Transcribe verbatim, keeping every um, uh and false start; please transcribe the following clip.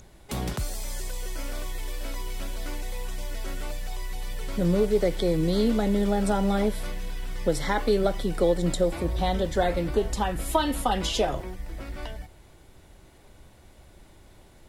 The movie that gave me my new lens on life was Happy Lucky Golden Tofu Panda Dragon Good Time Fun Fun Show.